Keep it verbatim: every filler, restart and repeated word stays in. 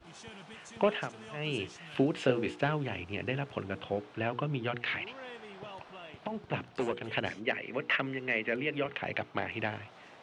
ก็ทำให้ฟู้ดเซอร์วิสเจ้าใหญ่เนี่ยได้รับผลกระทบแล้วก็มียอดขายต้องปรับตัวกันขนาดใหญ่ว่าทำยังไงจะเรียกยอดขายกลับมาให้ได้